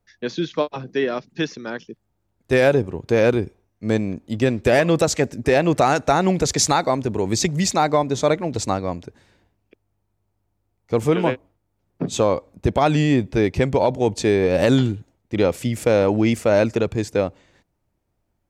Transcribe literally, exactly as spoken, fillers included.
Jeg synes bare, det er pisse mærkeligt. Det er det, bro. Det er det. Men igen, der er, noget, der, skal, der, er noget, der, er, der er nogen, der skal snakke om det, bro. Hvis ikke vi snakker om det, så er der ikke nogen, der snakker om det. Kan du følge mig? Så det er bare lige et uh, kæmpe opråb til alle de der FIFA, UEFA, alt det der pis der.